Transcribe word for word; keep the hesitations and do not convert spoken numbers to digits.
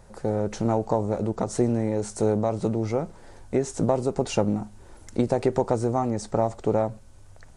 czy naukowy, edukacyjny jest bardzo duży, jest bardzo potrzebne. I takie pokazywanie spraw, które